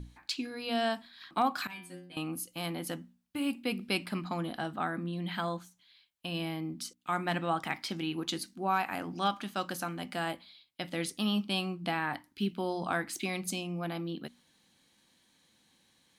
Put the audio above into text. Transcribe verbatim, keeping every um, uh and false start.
bacteria, all kinds of things, and is a big, big, big component of our immune health and our metabolic activity, which is why I love to focus on the gut. If there's anything that people are experiencing when I meet with